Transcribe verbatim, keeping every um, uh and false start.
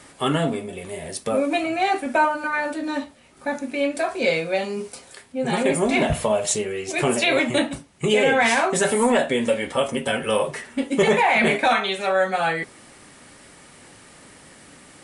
I know we're millionaires, but... We're millionaires, we're barreling around in a crappy B M W and, you know... There's nothing wrong with that five Series. We're doing it. Yeah, around. There's nothing wrong with that B M W apart from it don't lock. Yeah, we can't use the remote.